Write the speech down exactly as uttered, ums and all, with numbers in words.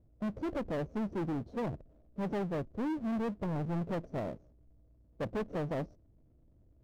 A typical C C D chip has over three hundred thousand pixels. The pixels are